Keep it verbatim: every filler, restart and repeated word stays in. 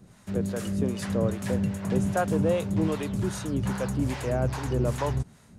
Per tradizioni storiche è stato ed è uno dei più significativi teatri della boxe